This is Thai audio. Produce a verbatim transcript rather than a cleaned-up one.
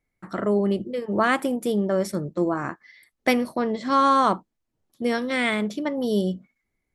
อยากรู้นิดนึงว่าจริงๆโดยส่วนตัวเป็นคนชอบเนื้องานที่มันมี